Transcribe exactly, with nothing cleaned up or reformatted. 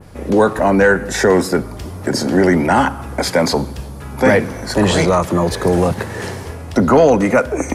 Work on there shows that it's really not a stenciled thing. Right, it's finishes great. Off an old school look. The gold, you got